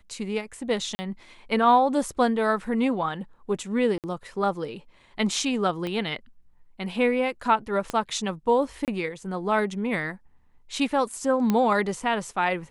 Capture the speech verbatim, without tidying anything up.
to the exhibition in all the splendor of her new one, which really looked lovely, and she lovely in it, and Harriet caught the reflection of both figures in the large mirror, she felt still more dissatisfied with